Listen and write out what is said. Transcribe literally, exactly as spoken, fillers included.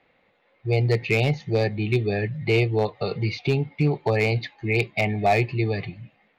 When the trains were delivered they wore a distinctive orange, grey and white livery.